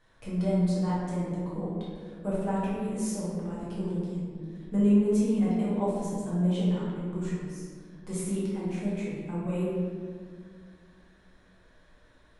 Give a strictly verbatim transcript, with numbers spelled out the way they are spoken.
Condemned to that den in the court, where flattery is sold by the kilderkin, malignity and ill offices are measured out in bushels, deceit and treachery are weighed